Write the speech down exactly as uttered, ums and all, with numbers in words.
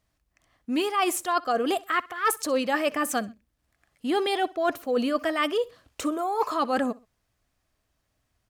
मेरा स्टकहरूले आकाश छोइरहेका छन्! यो मेरो पोर्टफोलियोका लागि ठुलो खबर हो।